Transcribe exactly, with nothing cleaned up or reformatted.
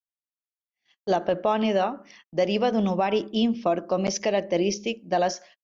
La pepònide deriva d'un ovari ínfer com és característic de les